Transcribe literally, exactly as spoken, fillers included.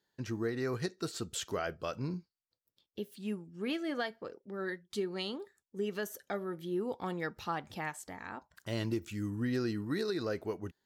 Radio, hit the subscribe button. If you really like what we're doing, leave us a review on your podcast app. And if you really, really like what we're